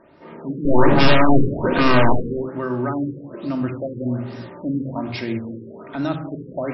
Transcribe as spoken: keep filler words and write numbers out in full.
We're around, uh, we're around number seven in the country, and that's despite